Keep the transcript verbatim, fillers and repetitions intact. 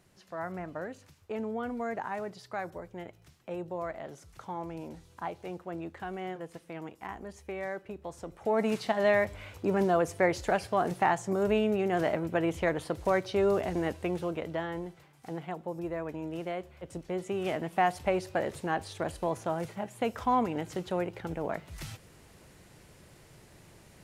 for our members. In one word, I would describe working at A B O R as calming. I think when you come in, there's a family atmosphere, people support each other, even though it's very stressful and fast moving, you know that everybody's here to support you and that things will get done and the help will be there when you need it. It's busy and fast paced, but it's not stressful, so I have to say calming. It's a joy to come to work.